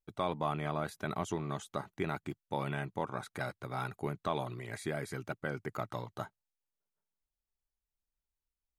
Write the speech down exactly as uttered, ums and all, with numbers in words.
albaanialaisten asunnosta tinakippoineen porraskäyttävään kuin talonmies jäi siltä peltikatolta.